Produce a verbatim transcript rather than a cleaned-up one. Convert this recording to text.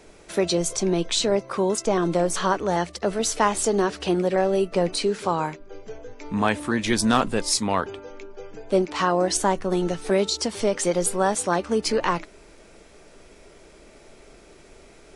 Fridges to make sure it cools down those hot leftovers fast enough can literally go too far. My fridge is not that smart. Then power cycling the fridge to fix it is less likely to act.